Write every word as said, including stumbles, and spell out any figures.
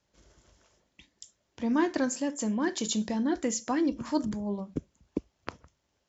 прямая трансляция матча чемпионата испании по футболу